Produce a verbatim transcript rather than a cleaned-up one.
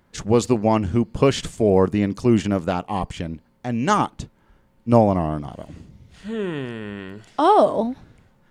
was the one who pushed for the inclusion of that option and not Nolan Arenado. Hmm. Oh.